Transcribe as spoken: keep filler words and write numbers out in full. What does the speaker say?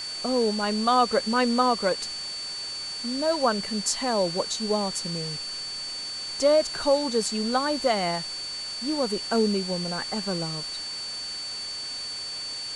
Oh, my Margaret, my Margaret! No one can tell what you are to me. Dead cold as you lie there, you are the only woman I ever loved.